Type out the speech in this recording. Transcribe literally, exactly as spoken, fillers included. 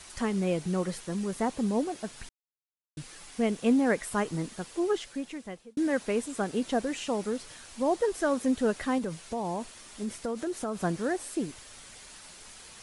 time they had noticed them was at the moment of peace, when, in their excitement, the foolish creatures had hidden their faces on each other's shoulders, rolled themselves into a kind of ball, and stowed themselves under a seat.